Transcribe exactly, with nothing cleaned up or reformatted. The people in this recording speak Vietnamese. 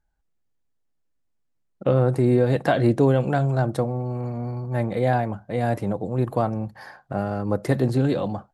Ờ, thì ờ, hiện tại thì tôi cũng đang làm trong ngành a i mà. a i thì nó cũng liên quan ờ, mật thiết đến dữ liệu mà.